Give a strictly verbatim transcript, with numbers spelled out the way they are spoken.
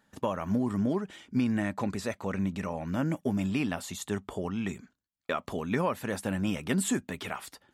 Bara mormor, min kompis Ekorren i granen och min lilla syster Polly. Ja, Polly har förresten en egen superkraft.